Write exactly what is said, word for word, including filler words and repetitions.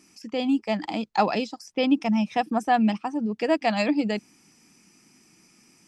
شخص تاني كان أي أو أي شخص تاني كان هيخاف مثلًا من الحسد وكده، كان هيروح يداري